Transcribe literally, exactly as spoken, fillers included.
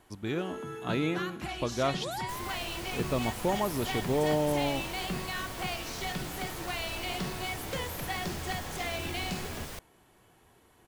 תסביר, האם פגשת את המקום הזה שבו